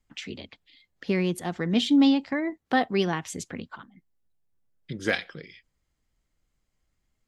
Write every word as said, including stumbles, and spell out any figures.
treated. Periods of remission may occur, but relapse is pretty common. Exactly.